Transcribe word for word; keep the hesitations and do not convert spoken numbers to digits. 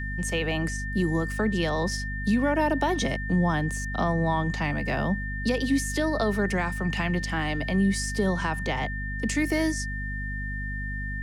savings, you look for deals, you wrote out a budget once a long time ago, yet you still overdraft from time to time and you still have debt. The truth is,